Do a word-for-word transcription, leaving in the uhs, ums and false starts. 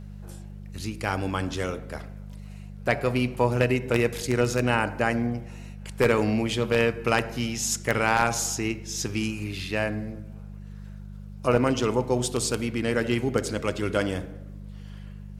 Říká mu manželka. Takový pohledy, to je přirozená daň, kterou mužové platí z krásy svých žen. Ale manžel Vokousto se Výby nejraději vůbec neplatil daně.